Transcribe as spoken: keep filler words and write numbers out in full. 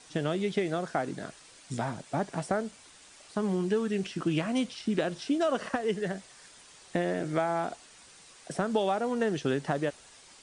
چناییه که اینا رو خریدن و بعد اصلا اصلا مونده بودیم چی یعنی چی بر چی اینا رو خریدن و اصلا باورمون نمیشد. طبیعت